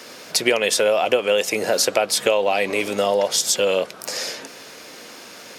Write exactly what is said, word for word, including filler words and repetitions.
To be honest, I don't, I don't really think that's a bad scoreline, even though I lost. So